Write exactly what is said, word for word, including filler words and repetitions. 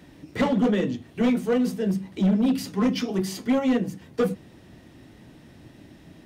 pilgrimage, doing, for instance, a unique spiritual experience, the